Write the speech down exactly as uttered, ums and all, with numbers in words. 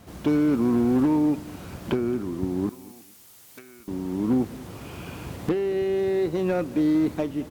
tururu, tururu, tururu. Hey, hinabi haji.